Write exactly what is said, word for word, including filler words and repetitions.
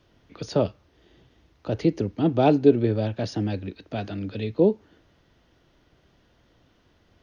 छ। कथित रूपमा बाल दुर्व्यवहारका सामग्री उत्पादन गरेको